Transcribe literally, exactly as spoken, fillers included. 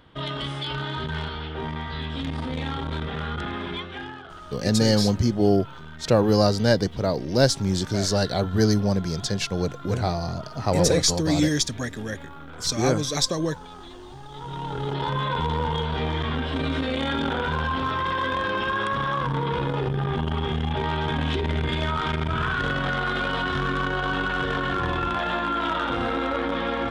And then when people start realizing that, they put out less music because it's like, I really want to be intentional with, with how how it I want to go about it. It takes three years to break a record. So yeah. I was I started working.